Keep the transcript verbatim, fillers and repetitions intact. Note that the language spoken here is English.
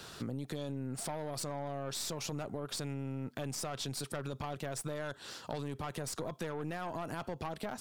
And you can follow us on all our social networks and, and such, and subscribe to the podcast there. All the new podcasts go up there. We're now on Apple Podcasts.